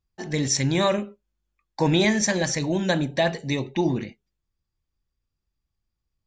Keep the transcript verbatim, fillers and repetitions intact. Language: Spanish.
del Señor comienza en la segunda mitad de octubre.